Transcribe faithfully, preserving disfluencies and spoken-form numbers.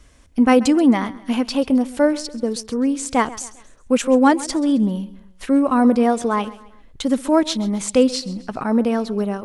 And by doing that, I have taken the first of those three steps which were once to lead me through Armadale's life to the fortune and the station of Armadale's widow.